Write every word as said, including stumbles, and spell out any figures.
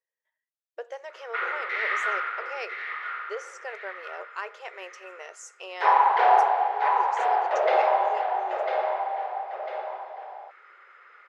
But then there came a point where it was like, okay, this is going to burn me out. I can't maintain this. And we're going to lose some of the joy when we, when we